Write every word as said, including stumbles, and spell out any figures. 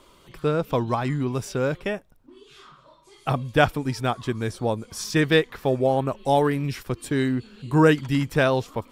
There for Rhyula Circuit. I'm definitely snatching this one. Civic for one, orange for two. Great details for